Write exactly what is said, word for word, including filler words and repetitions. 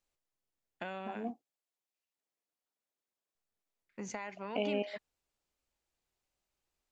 آه. فاهمة؟ مش عارفة ممكن آآ